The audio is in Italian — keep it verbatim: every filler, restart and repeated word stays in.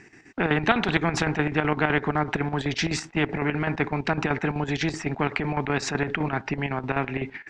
Eh, intanto ti consente di dialogare con altri musicisti e probabilmente con tanti altri musicisti in qualche modo essere tu un attimino a dargli